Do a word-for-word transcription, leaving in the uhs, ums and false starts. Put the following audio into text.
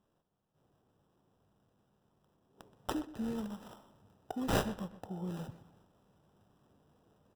Кипелов, Косево поле.